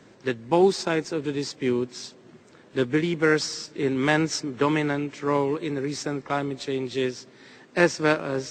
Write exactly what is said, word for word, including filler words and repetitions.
that both sides of the disputes, the believers in man's dominant role in recent climate changes, as well as